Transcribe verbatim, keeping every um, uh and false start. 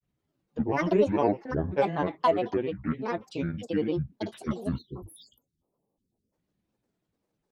The boundaries of internal territory did not change during its existence.